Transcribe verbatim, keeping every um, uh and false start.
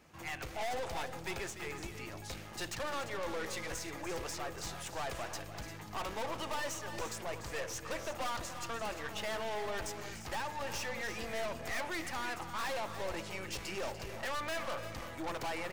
and all of my biggest daily deals. To turn on your alerts, you're going to see a wheel beside the subscribe button. On a mobile device, it looks like this. Click the box to turn on your channel alerts. That will ensure your email every time I upload a huge deal. And remember, you want to buy any